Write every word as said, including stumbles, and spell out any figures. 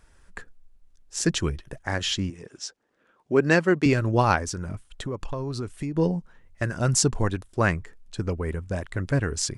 situated as she is, would never be unwise enough to oppose a feeble and unsupported flank to the weight of that confederacy.